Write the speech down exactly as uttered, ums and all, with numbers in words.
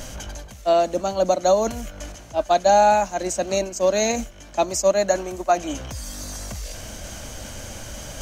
uh, demang lebar daun uh, pada hari Senin sore, Kamis sore, dan Minggu pagi.